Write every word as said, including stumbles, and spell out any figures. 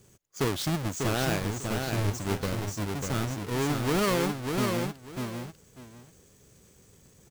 So she decides that she wants to go back and see the son. Oh, well, well.